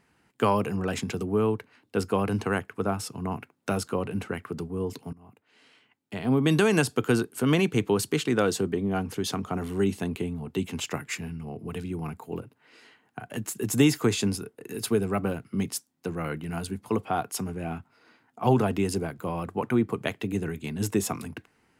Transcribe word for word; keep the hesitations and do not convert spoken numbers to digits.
God in relation to the world. Does God interact with us or not? Does God interact with the world or not? And we've been doing this because for many people, especially those who have been going through some kind of rethinking or deconstruction or whatever you want to call it, uh, it's it's these questions, it's where the rubber meets the road. You know, as we pull apart some of our old ideas about God, what do we put back together again? Is there something